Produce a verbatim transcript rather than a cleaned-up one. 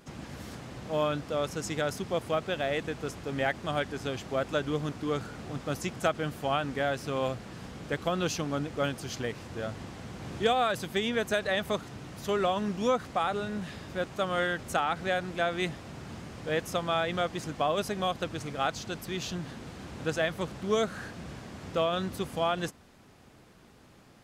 Und da ist er sich auch super vorbereitet. Das, da merkt man halt, dass er ein Sportler durch und durch. Und man sieht es auch beim Fahren. Gell? Also, der kann das schon gar nicht, gar nicht so schlecht. Ja, ja, also für ihn wird es halt einfach so lang durchpaddeln, wird einmal zart werden, glaube ich. Weil jetzt haben wir immer ein bisschen Pause gemacht, ein bisschen Gratsch dazwischen. Und das einfach durch dann zu fahren.